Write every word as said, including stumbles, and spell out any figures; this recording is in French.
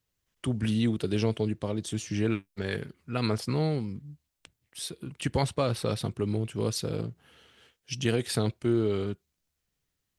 t'oublies ou t'as déjà entendu parler de ce sujet, mais là maintenant, ça- tu penses pas à ça simplement, tu vois, ça, je dirais que c'est un peu, euh,